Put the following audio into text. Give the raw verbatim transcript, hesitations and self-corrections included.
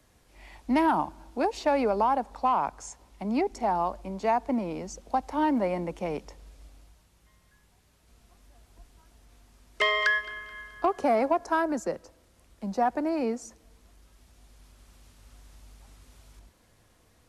Now, we'll show you a lot of clocks, and you tell in Japanese what time they indicate. Okay, what time is it? In Japanese.